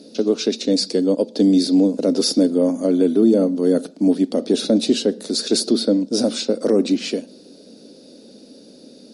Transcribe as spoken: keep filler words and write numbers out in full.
Tego chrześcijańskiego optymizmu, radosnego alleluja, bo jak mówi papież Franciszek, z Chrystusem zawsze rodzi się.